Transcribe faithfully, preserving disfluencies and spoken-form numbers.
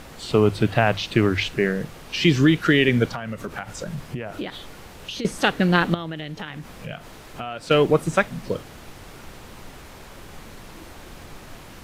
So it's attached to her spirit. She's recreating the time of her passing. Yeah. Yeah. She's stuck in that moment in time. Yeah. Uh, so what's the second clue?